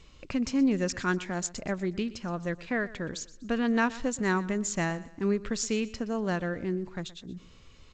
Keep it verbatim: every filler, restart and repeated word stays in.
continue this contrast to every detail of their characters, but enough has now been said, and we proceed to the letter in question.